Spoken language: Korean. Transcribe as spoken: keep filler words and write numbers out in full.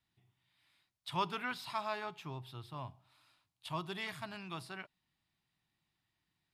저들을 사하여 주옵소서. 저들이 하는 것을